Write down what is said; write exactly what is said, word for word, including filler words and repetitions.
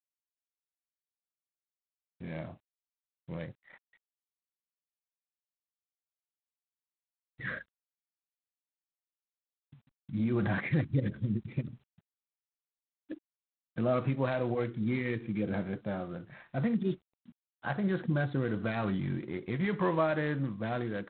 Yeah. Right. You were not going to get a hundred. A lot of people had to work years to get a hundred thousand. I think just, I think just commensurate the value. If you're providing value that